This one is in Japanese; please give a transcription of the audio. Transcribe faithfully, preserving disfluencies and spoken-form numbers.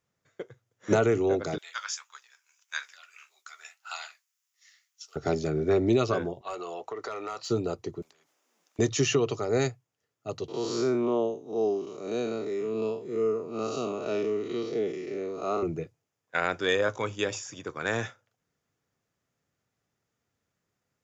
慣れるもんかね。高橋の子に慣れてくるもんかね。はい。そんな感じなんでね、皆さんも、はい、あのこれから夏になっていくんで、熱中症とかね、あと当然のいろいろあるんで、あとエアコン冷やしすぎとかね。